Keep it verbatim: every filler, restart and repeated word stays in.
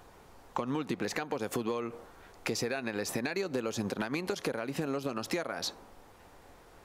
con múltiples campos de fútbol que serán el escenario de los entrenamientos que realicen los donostiarras.